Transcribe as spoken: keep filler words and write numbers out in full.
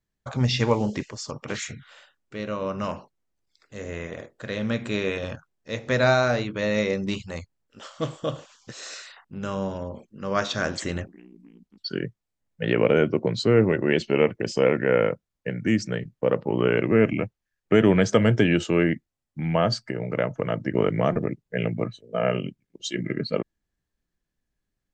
que me llevo algún tipo de sorpresa, pero no, eh, créeme que espera y ve en Disney. No, no vaya al cine. Sí, me llevaré de tu consejo y voy a esperar que salga en Disney para poder verla. Pero honestamente yo soy más que un gran fanático de Marvel. En lo personal, siempre que salga